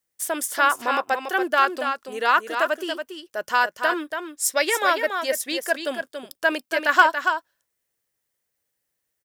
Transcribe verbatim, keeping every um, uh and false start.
संस्था मम पत्रं दातुं निराकृतवती, तथा तं स्वयमागत्य स्वीकर्तुम् उक्तमित्यतः